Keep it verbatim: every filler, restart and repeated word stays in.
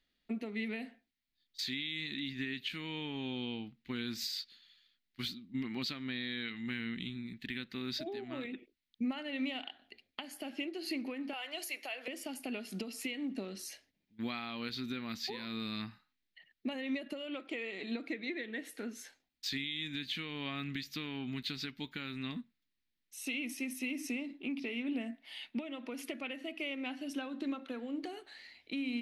¿Cuánto vive? Sí, y de hecho, pues, pues, m- o sea, me, me intriga todo ese tema. Uy, madre mía, hasta ciento cincuenta años y tal vez hasta los doscientos. Wow, eso es demasiado. Madre mía, todo lo que, lo que viven estos. Sí, de hecho han visto muchas épocas, ¿no? Sí, sí, sí, sí, increíble. Bueno, pues ¿te parece que me haces la última pregunta? Y